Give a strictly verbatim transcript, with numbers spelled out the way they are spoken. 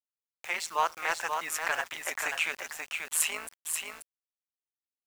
case lot method is gonna be executed. Since since